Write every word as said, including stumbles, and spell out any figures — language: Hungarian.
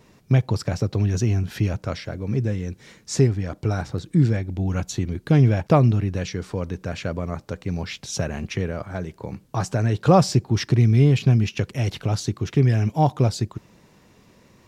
Megkockáztatom, hogy az én fiatalságom idején Sylvia Plath az Üvegbúra című könyve Tandori Dezső fordításában adta ki most szerencsére a Helikom. Aztán egy klasszikus krimi, és nem is csak egy klasszikus krimi, hanem a klasszikus